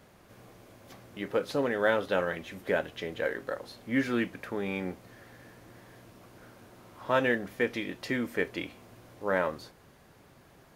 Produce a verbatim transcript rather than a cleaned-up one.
you put so many rounds downrange, you've got to change out your barrels. Usually between one hundred fifty to two hundred fifty rounds